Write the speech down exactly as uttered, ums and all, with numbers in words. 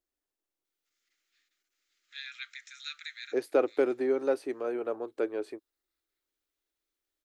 ¿Me repites la primera? Estar perdido en la cima de una montaña sin...